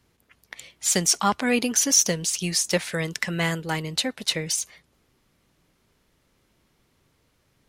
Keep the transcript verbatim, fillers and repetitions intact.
Since operating systems use different command line interpreters,